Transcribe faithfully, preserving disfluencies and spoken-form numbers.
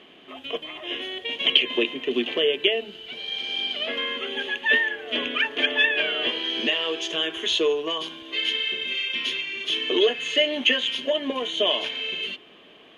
I can't wait until we play again. Now it's time for So Long. Let's sing just one more song.